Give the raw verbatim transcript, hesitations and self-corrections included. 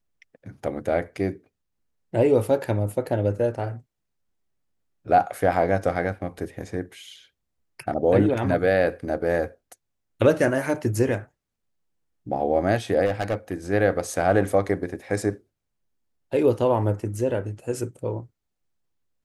انت متأكد؟ ايوه فاكهة، ما فاكهة نباتات عادي. لا، في حاجات وحاجات ما بتتحسبش. انا بقول ايوه يا لك عم. نبات نبات. نبات يعني اي حاجة بتتزرع. ما هو ماشي، اي حاجة بتتزرع، بس هل الفواكه بتتحسب؟ ايوه طبعا ما بتتزرع، بتتحسب طبعا.